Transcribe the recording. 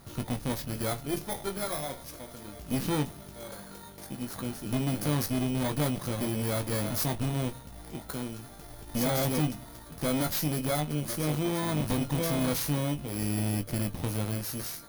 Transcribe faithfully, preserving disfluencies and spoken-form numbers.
Fais confiance, les gars. Mais il se porte bien là, il se porte bien. Il faut. C'est des frères, c'est des montants, c'est des Morgan, frère, des Morgan. Tout simplement. Il y a un merci les gars. Merci à vous, une bonne continuation et que les projets réussissent.